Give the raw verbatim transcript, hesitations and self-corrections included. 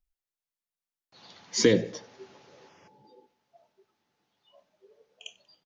sept.